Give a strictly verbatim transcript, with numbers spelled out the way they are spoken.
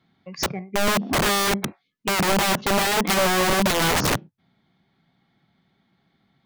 It can be heard in both afternoon and morning hours.